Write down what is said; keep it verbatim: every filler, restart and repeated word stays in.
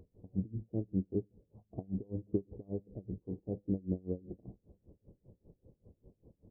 these sentences I'm going to apply as a professional narrator.